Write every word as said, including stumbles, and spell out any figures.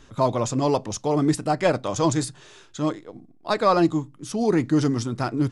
kaukalossa nolla plus kolme, mistä tämä kertoo? Se on siis se on aika lailla niin kuin suurin kysymys nyt, nyt